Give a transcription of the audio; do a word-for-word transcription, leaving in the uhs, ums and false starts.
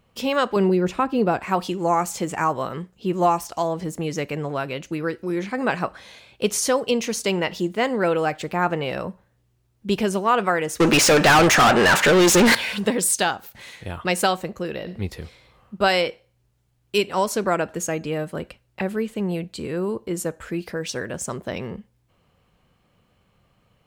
came up when we were talking about how he lost his album. He lost all of his music in the luggage. We were we were talking about how it's so interesting that he then wrote Electric Avenue, because a lot of artists would be so downtrodden after losing their stuff. Yeah. Myself included. Me too. But it also brought up this idea of like everything you do is a precursor to something